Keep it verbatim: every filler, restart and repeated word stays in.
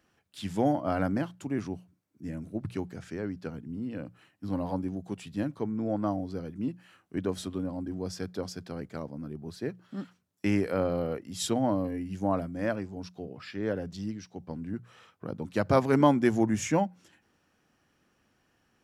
qui vont à la mer tous les jours. Il y a un groupe qui est au café à huit heures trente. Euh, ils ont leur rendez-vous quotidien, comme nous, on a à onze heures trente. Eux, ils doivent se donner rendez-vous à sept heures, sept heures quinze avant d'aller bosser. Mm. Et euh, ils, sont, euh, ils vont à la mer, ils vont jusqu'au rocher, à la digue, jusqu'au pendu. Voilà. Donc, il n'y a pas vraiment d'évolution.